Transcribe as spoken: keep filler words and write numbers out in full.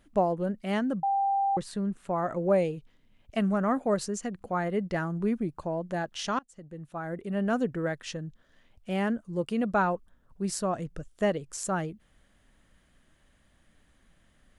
Baldwin and the were soon far away, and when our horses had quieted down we recalled that shots had been fired in another direction, and, looking about, we saw a pathetic sight.